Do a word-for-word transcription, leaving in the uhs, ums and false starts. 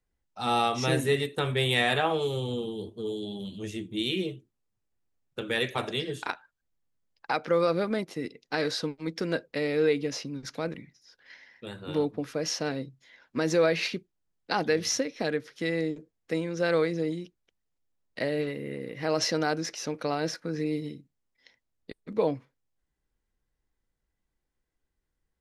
Ah, mas Sim. ele também era um, um, um gibi, também era em quadrinhos. Ah, ah, provavelmente. Ah, eu sou muito né, é, leiga assim nos quadrinhos. Vou Aham. confessar aí. Mas eu acho que. Ah, deve ser, cara, porque tem uns heróis aí é, relacionados que são clássicos e. Bom,